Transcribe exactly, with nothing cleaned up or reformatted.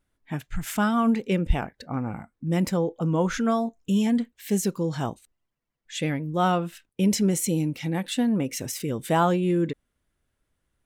have profound impact on our mental, emotional, and physical health. Sharing love, intimacy, and connection makes us feel valued.